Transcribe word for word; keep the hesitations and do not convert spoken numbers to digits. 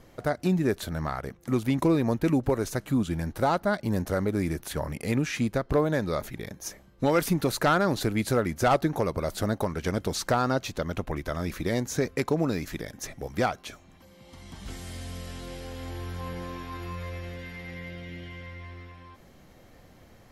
in direzione mare. Lo svincolo di Montelupo resta chiuso in entrata in entrambe le direzioni e in uscita provenendo da Firenze. Muoversi in Toscana è un servizio realizzato in collaborazione con Regione Toscana, Città Metropolitana di Firenze e Comune di Firenze. Buon viaggio!